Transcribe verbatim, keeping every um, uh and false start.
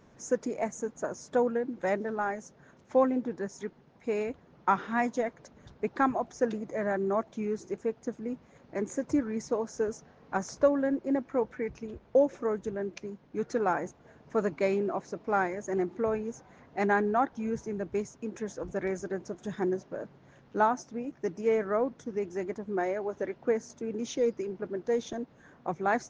city assets are stolen, vandalized, fall into disrepair, are hijacked, become obsolete and are not used effectively, and city resources are stolen inappropriately or fraudulently utilized for the gain of suppliers and employees and are not used in the best interest of the residents of Johannesburg. Last week, the D A wrote to the Executive Mayor with a request to initiate the implementation of lifestyle